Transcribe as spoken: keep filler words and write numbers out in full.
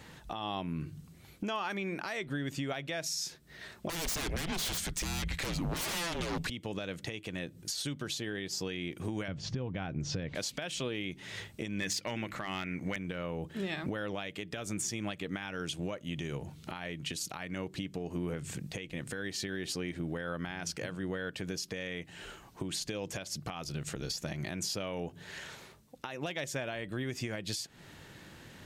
Um, no, I mean, I agree with you. I guess, like I said, maybe it's just fatigue because we all know people that have taken it super seriously who have still gotten sick, especially in this Omicron window yeah. where like it doesn't seem like it matters what you do. I just I know people who have taken it very seriously, who wear a mask everywhere to this day, who still tested positive for this thing. And so, I like I said, I agree with you. I just